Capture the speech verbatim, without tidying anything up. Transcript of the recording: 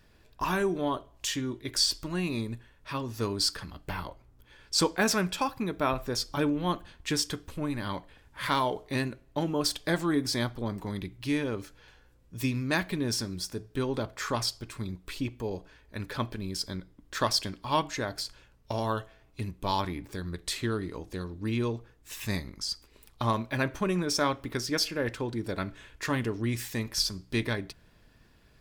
I want to explain how those come about. So as I'm talking about this, I want just to point out how in almost every example I'm going to give, the mechanisms that build up trust between people and companies and trust in objects are embodied. They're material. They're real things. Um, and I'm pointing this out because yesterday I told you that I'm trying to rethink some big ideas.